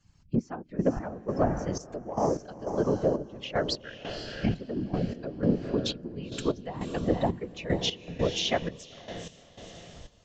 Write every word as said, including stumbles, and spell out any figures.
He saw through the powerful glasses the walls of the little village of Sharpsburg, and to the north a roof which he believed was that of the Dunkard church or Shepherd's Wells.